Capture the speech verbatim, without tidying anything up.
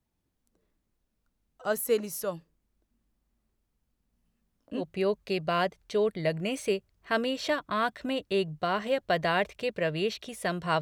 असेलिसो। उपयोग के बाद चोट लगने से हमेशा आँख में एक बाह्य पदार्थ के प्रवेश की संभावना